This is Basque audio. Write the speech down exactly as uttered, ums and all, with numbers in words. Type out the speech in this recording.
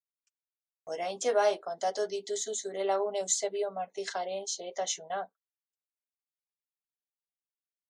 Oraintxe bai, kontatu dituzu zure lagun Eusebio Martijaren xehetasunak.